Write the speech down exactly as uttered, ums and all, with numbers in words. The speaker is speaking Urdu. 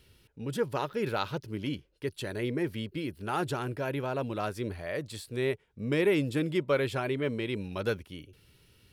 مجھے واقعی راحت ملی کہ چنئی میں وی پی اتنا جانکاری والا ملازم ہے جس نے میرے انجن کی پریشانی میں میری مدد کی۔